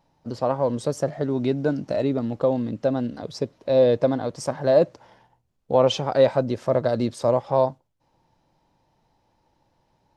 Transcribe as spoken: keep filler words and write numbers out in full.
بصراحة هو المسلسل حلو جدا، تقريبا مكون من تمن او ست آه تمن او تسع حلقات، وارشح اي حد يتفرج عليه بصراحة.